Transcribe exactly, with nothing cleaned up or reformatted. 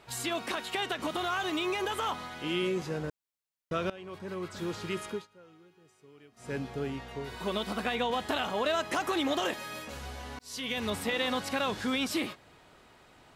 詩を書き換えたことのある人間だぞ。いいじゃない。互いの手の内を知り尽くした上で総力戦と行こう。この戦いが終わったら俺は過去に戻る。資源の精霊の力を封印し